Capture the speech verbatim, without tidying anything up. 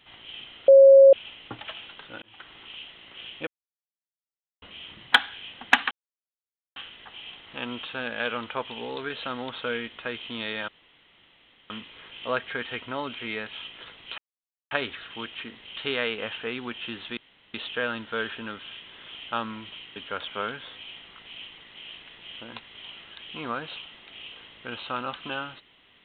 So, yep. And to add on top of all of this, I'm also taking a um, Electrotechnology TAFE, which is T A F E, which is the Australian version of um, I suppose. So, anyways, I'm going to sign off now.